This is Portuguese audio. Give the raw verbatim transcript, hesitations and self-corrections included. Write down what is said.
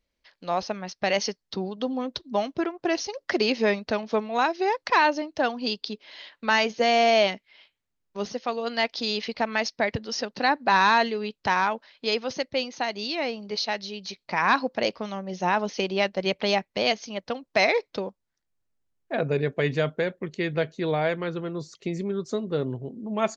Nossa, mas parece tudo muito bom por um preço incrível. Então vamos lá ver a casa, então, Rick. Mas é. Você falou, né, que fica mais perto do seu trabalho e tal. E aí você pensaria em deixar de ir de carro para economizar? Você iria, daria para ir a pé, assim, é tão perto? É, daria para ir de a pé, porque daqui lá é mais ou menos quinze minutos andando. No máximo